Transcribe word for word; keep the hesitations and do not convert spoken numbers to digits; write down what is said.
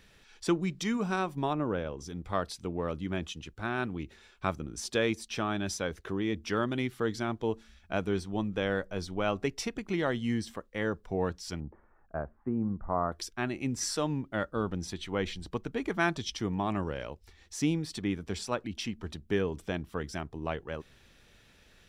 So we do have monorails in parts of the world. You mentioned Japan. We have them in the States, China, South Korea, Germany, for example. Uh, there's one there as well. They typically are used for airports and uh, theme parks and in some uh, urban situations. But the big advantage to a monorail seems to be that they're slightly cheaper to build than, for example, light rail.